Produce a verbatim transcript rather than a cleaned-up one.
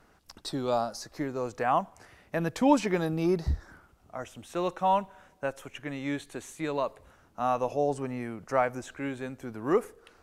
to uh, secure those down. And the tools you're going to need are some silicone. That's what you're going to use to seal up uh, the holes when you drive the screws in through the roof.